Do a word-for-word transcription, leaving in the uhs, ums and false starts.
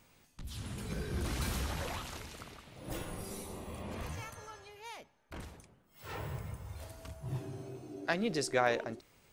I need this guy.